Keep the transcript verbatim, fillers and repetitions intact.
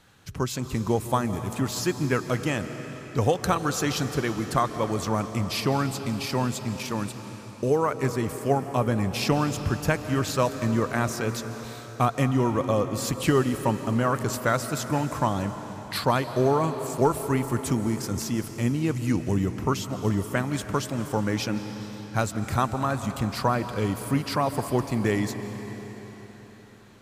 Each person can go find it. If you're sitting there, again, the whole conversation today we talked about was around insurance, insurance, insurance. Aura is a form of an insurance. Protect yourself and your assets uh, and your uh, security from America's fastest growing crime. Try Aura for free for two weeks and see if any of you or your personal or your family's personal information has been compromised. You can try a free trial for fourteen days.